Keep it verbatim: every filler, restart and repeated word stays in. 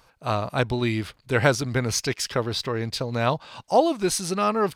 Uh, I believe there hasn't been a Styx cover story until now. All of this is in honor of